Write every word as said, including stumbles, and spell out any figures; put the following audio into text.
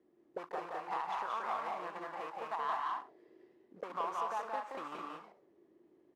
They've got their pasture already, and they're going to pay for that. They've also got their feed.